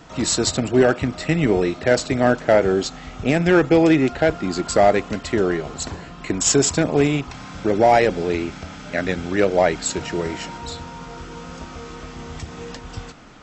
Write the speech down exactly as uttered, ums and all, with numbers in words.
systems, we are continually testing our cutters and their ability to cut these exotic materials consistently, reliably, and in real-life situations.